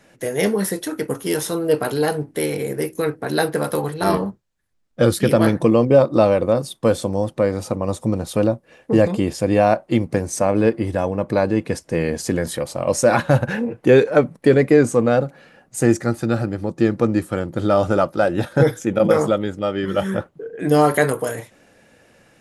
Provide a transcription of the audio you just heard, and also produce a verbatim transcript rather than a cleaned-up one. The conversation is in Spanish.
tenemos ese choque porque ellos son de parlante, de ir con el parlante para todos Sí. lados. Es que Y también bueno, Colombia, la verdad, pues somos países hermanos con Venezuela y ujú, aquí sería impensable ir a una playa y que esté silenciosa. O sea, tiene, tiene que sonar seis canciones al mismo tiempo en diferentes lados de la playa, si no, no es la no, misma vibra. no, acá no puede.